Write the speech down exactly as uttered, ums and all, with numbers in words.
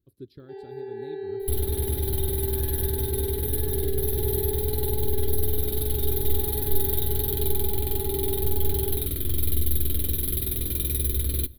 off the charts. I have a neighbor.